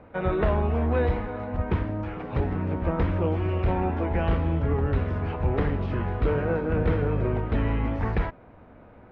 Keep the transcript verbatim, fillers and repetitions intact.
And along the way, hope to find some more forgotten words or ancient melodies.